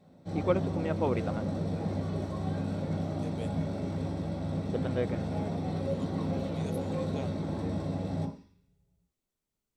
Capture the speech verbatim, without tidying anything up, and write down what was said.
¿Y cuál es tu comida favorita, man? Depende. ¿Depende de qué?